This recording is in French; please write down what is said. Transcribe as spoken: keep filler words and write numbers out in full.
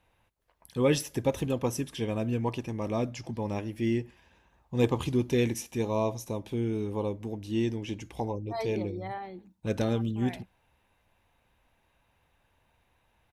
Ouais, c'était pas très bien passé parce que j'avais un ami à moi qui était malade. Du coup, bah, on est arrivé, on n'avait pas pris d'hôtel, et cetera. Enfin, c'était un peu, euh, voilà, bourbier, donc j'ai dû prendre un Aïe, hôtel euh, aïe, aïe. à la dernière minute. Ouais.